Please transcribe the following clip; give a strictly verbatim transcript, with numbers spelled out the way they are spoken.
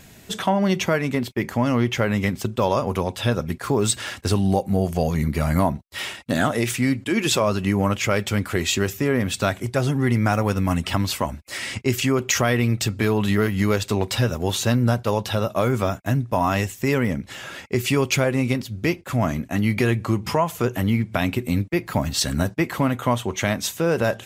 It's common when you're trading against Bitcoin or you're trading against the dollar or dollar tether because there's a lot more volume going on. Now, if you do decide that you want to trade to increase your Ethereum stack, it doesn't really matter where the money comes from. If you're trading to build your U S dollar tether, well, send that dollar tether over and buy Ethereum. If you're trading against Bitcoin and you get a good profit and you bank it in Bitcoin, send that Bitcoin across or transfer that